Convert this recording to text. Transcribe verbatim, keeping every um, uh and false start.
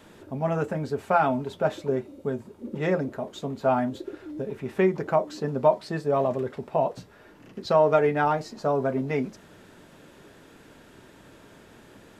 And one of the things I've found, especially with yearling cocks sometimes, that if you feed the cocks in the boxes, they all have a little pot, it's all very nice, it's all very neat.